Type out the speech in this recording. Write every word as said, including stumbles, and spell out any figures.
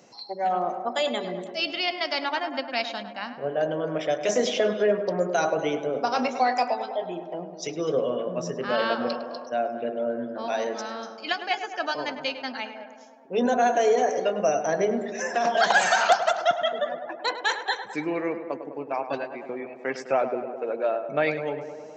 Pero okey naman. So, Adrian, nag-ano ka, nag-depression ka? Wala naman masyado. Kasi siyempre pumunta ako dito. Baka before ka pumunta dito? Siguro, oo. Kasi di ba, ah, alam mo, sa gano'n, oh, I E L T S. Uh, ilang beses ka bang oh. nag-take ng I E L T S? Uy, nakakaya. Ilang ba? Anin? Siguro, pag pupunta ka pala dito, yung first struggle mo talaga, knowing home.